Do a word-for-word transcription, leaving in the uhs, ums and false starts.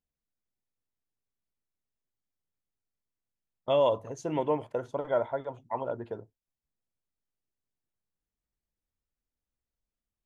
اه، تحس الموضوع مختلف، تتفرج على حاجه مش معموله قبل كده.